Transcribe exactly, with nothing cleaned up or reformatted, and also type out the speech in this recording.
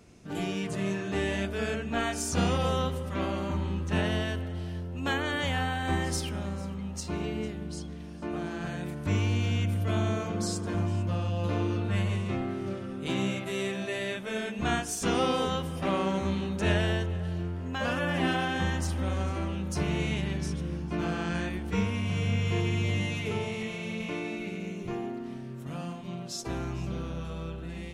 He delivered my soul from death, my eyes from tears, my feet from stumbling. He delivered my soul from death, my eyes from tears, my feet from stumbling.